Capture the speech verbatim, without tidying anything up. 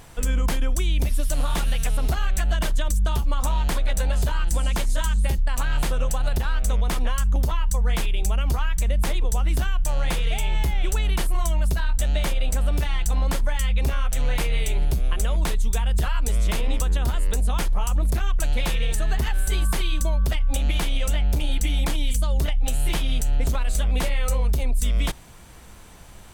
A little bit of weed mixed with some hard liquor, some vodka that'll jumpstart my heart quicker than a shock when I get shocked at the hospital by the doctor when I'm not cooperating. When I'm rocking the table while he's operating. Hey. You waited this long to stop debating, cause I'm back, I'm on the rag and ovulating. I know that you got a job, Miss Cheney, but your husband's heart problem's complicating. So the F C C won't let me be, or let me be me, so let me see. They try to shut me down on M T V.